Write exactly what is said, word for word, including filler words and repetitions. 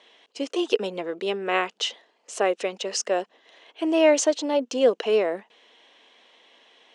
"To think it may never be a match," sighed Francesca, "and they are such an ideal pair."